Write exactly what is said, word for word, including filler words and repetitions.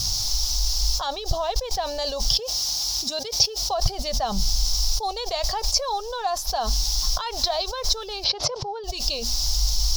আমি ভয় পেতাম না লক্ষ্মী, যদি ঠিক পথে যেতাম। ফোনে দেখাচ্ছে অন্য রাস্তা, আর ড্রাইভার চলে এসেছে ভুল দিকে।